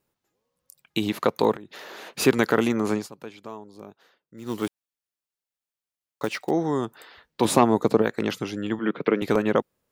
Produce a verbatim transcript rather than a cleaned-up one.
и в которой Северная Каролина занесла тачдаун за минуту очковую, ту самую, которую я, конечно же, не люблю, которая никогда не работает.